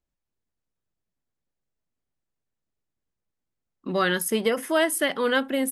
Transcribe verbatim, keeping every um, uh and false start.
Bueno, si yo fuese una princesa